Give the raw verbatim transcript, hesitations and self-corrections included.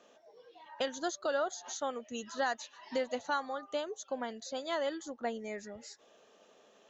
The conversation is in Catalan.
Els dos colors són utilitzats des de fa molt temps com a ensenya dels ucraïnesos.